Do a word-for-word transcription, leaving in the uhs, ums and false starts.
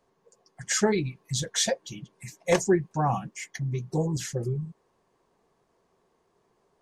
A tree is accepted if every branch can be gone through.